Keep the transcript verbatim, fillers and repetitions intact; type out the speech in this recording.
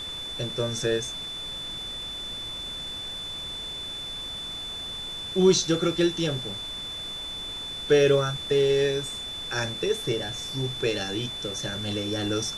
Entonces... Uy, yo creo que el tiempo. Pero antes... Antes era súper adicto. O sea, me leía los